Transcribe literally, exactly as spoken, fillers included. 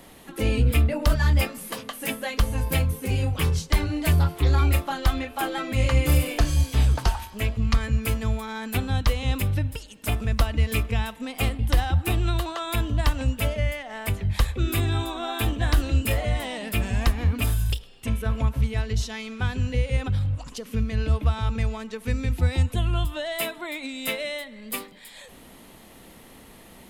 The whole of them sexy, sexy, sexy. Watch them just a follow me, follow me, follow me. Neck man, me no want none of them. Fi beat up me body, lick off me head top. Me no want none of that. Me no want none of them. Things I want fi all the shine man them. Want you fi me lover, me want you fi me friend to love every end.